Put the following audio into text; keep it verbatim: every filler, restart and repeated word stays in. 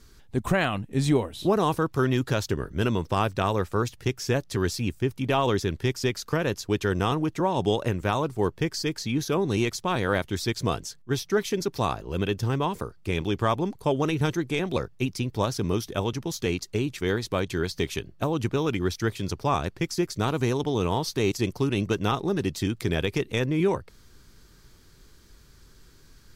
The crown is yours. One offer per new customer. Minimum five dollars first pick set to receive fifty dollars in Pick six credits, which are non-withdrawable and valid for Pick six use only. Expire after six months. Restrictions apply. Limited time offer. Gambling problem? Call one eight hundred gambler. eighteen plus in most eligible states. Age varies by jurisdiction. Eligibility restrictions apply. Pick six not available in all states, including but not limited to Connecticut and New York.